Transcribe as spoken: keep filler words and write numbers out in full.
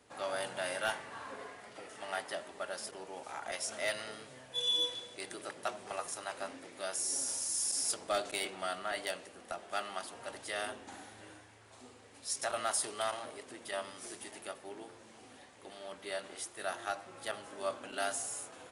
Pegawai daerah mengajak kepada seluruh A S N itu tetap melaksanakan tugas sebagaimana yang ditetapkan masuk kerja secara nasional, itu jam tujuh tiga puluh, kemudian istirahat jam dua belas